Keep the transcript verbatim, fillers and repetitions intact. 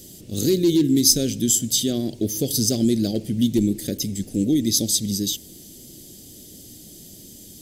relayer le message de soutien aux forces armées de la République démocratique du Congo et des sensibilisations